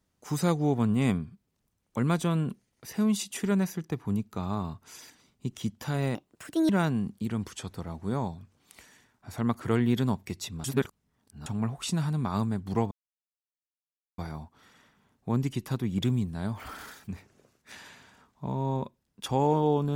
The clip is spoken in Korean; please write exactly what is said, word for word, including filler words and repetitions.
구사구오 번님, 얼마 전 세훈씨 출연했을 때 보니까 이 기타에 푸딩이란 이름 붙였더라고요. 아, 설마 그럴 일은 없겠지만 정말 혹시나 하는 마음에 물어봐요. 원디 기타도 이름이 있나요? 네. 어, 저는